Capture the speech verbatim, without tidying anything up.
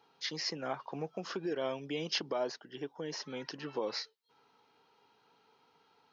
te ensinar como configurar o ambiente básico de reconhecimento de voz.